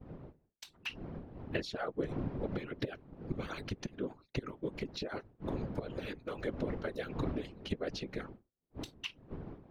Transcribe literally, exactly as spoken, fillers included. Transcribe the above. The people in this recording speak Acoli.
Cawa obedo tek ma kitedo kirubo ki cak kun polle nonge pol pa jang kode ki ba ciga.